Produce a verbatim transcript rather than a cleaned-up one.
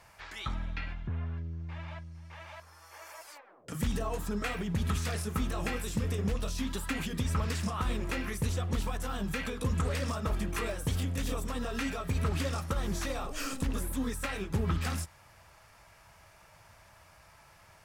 Wieder auf nem Irby-Beat, die Scheiße wiederholt sich mit dem Unterschied, dass du hier diesmal nicht mal einen Punkt kriegst. Ich hab mich weiterentwickelt und du immer noch depressed. Ich krieg dich aus meiner Liga, wie du hier nach deinen Share. Du bist suicidal, Brudi, kannst